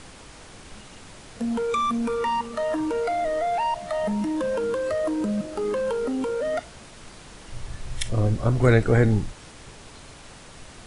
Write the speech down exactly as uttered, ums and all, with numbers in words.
Um, I'm going to go ahead and